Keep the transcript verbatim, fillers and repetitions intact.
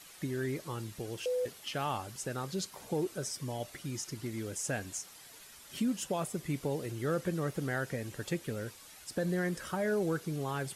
theory on bullshit jobs, and I'll just quote a small piece to give you a sense. Huge swaths of people in Europe and North America in particular spend their entire working lives